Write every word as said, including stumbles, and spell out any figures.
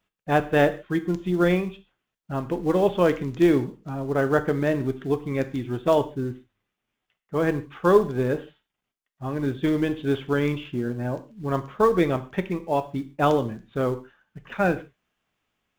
at that frequency range. Um, but what also I can do, uh, what I recommend with looking at these results is go ahead and probe this. I'm going to zoom into this range here. Now, when I'm probing, I'm picking off the element. So I kind of